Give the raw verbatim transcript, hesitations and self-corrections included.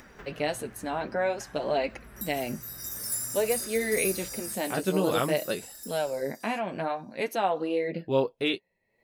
I guess it's not gross, but like, dang. Well, I guess your age of consent is I don't a know, little I'm, bit like... lower. I don't know. It's all weird. Well, it,